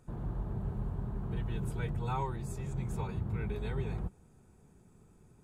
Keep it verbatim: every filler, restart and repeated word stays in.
Maybe it's like Lowry's seasoning salt, you put it in everything.